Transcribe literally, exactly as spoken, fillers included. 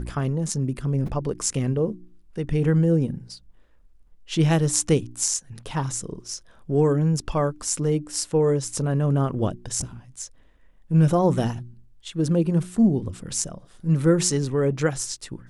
kindness and becoming a public scandal, they paid her millions. She had estates and castles, warrens, parks, lakes, forests, and I know not what besides. And with all that, she was making a fool of herself, and verses were addressed to her.